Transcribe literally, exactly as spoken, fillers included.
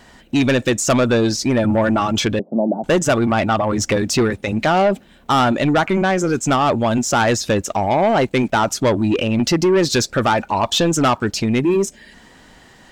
even if it's some of those, you know, more non-traditional methods that we might not always go to or think of, um, and recognize that it's not one size fits all. I think that's what we aim to do, is just provide options and opportunities